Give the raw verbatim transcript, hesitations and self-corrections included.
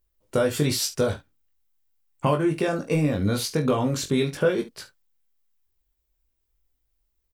deg friste. Har du ikke en eneste gang spilt høyt?